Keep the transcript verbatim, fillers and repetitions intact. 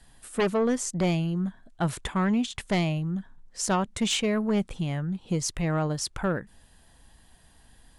Frivolous dame of tarnished fame sought to share with him his perilous purse.